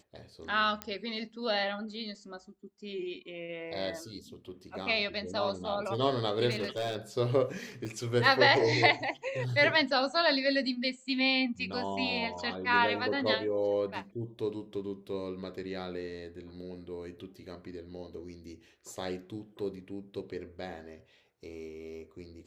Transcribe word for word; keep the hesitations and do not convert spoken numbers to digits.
Eh, Ah, son- ok, quindi il tuo era un Genius, ma su tutti... eh, sì, ehm, su tutti i Ok, io campi, se no pensavo non, ha- se solo no non a avrebbe livello di... senso il Vabbè, superpotere. però pensavo solo a livello di investimenti, così, nel No, a cercare, livello guadagnare. proprio di Beh, tutto, tutto, tutto il materiale del mondo e tutti i campi del mondo, quindi sai tutto di tutto per bene e quindi